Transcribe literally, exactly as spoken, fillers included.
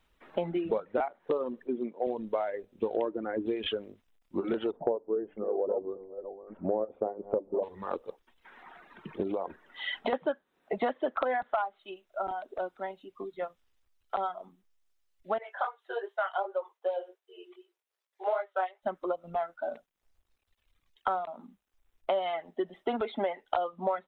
Indeed. But that firm isn't owned by the organization, religious corporation or whatever, Moorish Science Temple of America, Islam. Just to, just to clarify, Sheikh, uh, uh, Grand Sheikh Khujo, um, when it comes to the, um, the, the, the Moorish Science Temple of America, um, and the distinguishment of Moorish